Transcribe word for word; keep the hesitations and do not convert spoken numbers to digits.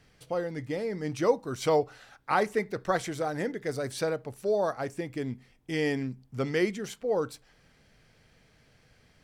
player in the game in Joker. So I think the pressure's on him because I've said it before. I think in in the major sports,